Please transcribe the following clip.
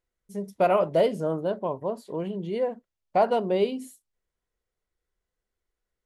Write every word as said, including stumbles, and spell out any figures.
A gente esperar dez anos, né, para o avanço. Hoje em dia, cada mês